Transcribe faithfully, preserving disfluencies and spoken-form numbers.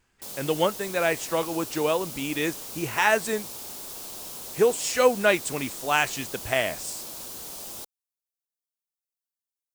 And the one thing that I struggle with Joel Embiid is he hasn't, he'll show nights when he flashes the pass.